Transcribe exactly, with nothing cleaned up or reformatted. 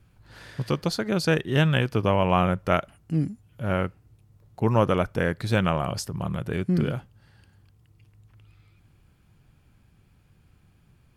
Mutta tossakin on se jännä juttu tavallaan, että mm. kun noita lähtee kyseenalaistamaan näitä juttuja, mm.